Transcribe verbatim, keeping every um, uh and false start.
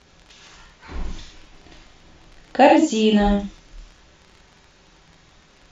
корзина